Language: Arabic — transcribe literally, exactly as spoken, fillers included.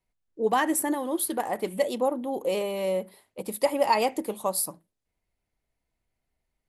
وبعد سنة ونص بقى تبدأي برضو آه، تفتحي بقى عيادتك الخاصة.